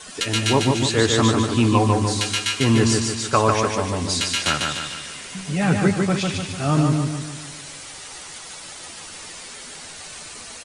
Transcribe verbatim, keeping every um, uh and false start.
And what would you say are some of the key moments in this scholarship moments term? Yeah, great question. Um,